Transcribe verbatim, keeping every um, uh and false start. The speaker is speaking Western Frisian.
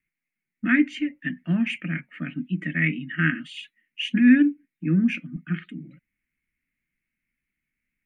Meitsje in ôfspraak foar in itery yn Haas. Sneon, jonges om acht oere.